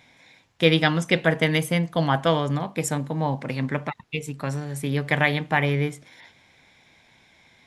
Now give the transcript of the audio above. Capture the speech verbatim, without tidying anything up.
que digamos que pertenecen como a todos, ¿no? Que son como, por ejemplo, parques y cosas así, o que rayen paredes.